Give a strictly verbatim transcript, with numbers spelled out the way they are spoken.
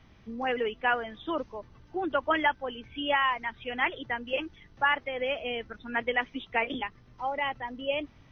inmueble ubicado en Surco, junto con la Policía Nacional y también parte de eh, personal de la Fiscalía. Ahora también